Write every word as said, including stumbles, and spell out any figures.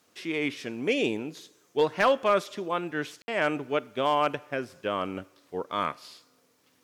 propitiation means will help us to understand what God has done for us.